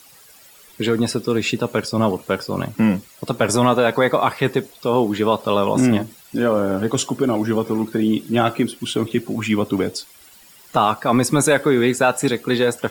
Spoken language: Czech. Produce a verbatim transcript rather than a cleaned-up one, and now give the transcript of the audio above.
že hodně se to liší ta persona od persony. Hmm. A ta persona to je jako, jako archetyp toho uživatele vlastně. Hmm. Jo, jo, jako skupina uživatelů, který nějakým způsobem chtějí používat tu věc. Tak a my jsme si jako UXáci řekli, že je